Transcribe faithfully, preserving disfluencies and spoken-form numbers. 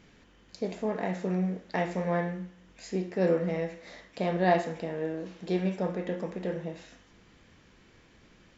headphone iphone iphone one speaker don't have camera iphone camera gaming computer computer don't have